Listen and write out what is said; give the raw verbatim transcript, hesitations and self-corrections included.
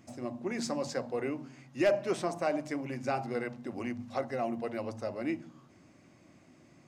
कुनै समस्या पर्यो या त्यो संस्थाले चाहिँ उसले जाँच गरेर त्यो भोलि फर्केर आउनुपर्ने अवस्था पनि